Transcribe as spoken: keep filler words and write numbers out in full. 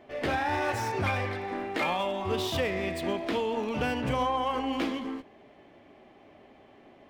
Last night, all the shades were pulled and drawn.